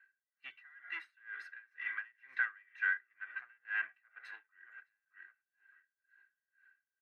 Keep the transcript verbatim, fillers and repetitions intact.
He currently serves as a managing director in the Paladin Capital Group.